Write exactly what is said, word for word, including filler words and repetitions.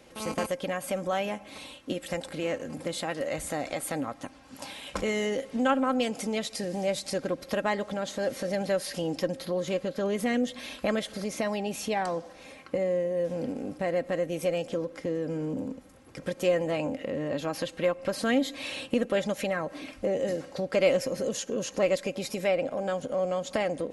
representados aqui na Assembleia e, portanto, queria deixar essa, essa nota. Normalmente, neste, neste grupo de trabalho, o que nós fazemos é o seguinte: a metodologia que utilizamos é uma exposição inicial para, para dizerem aquilo que... que pretendem uh, as vossas preocupações e depois, no final, uh, colocarei, os, os colegas que aqui estiverem ou não, ou não estando,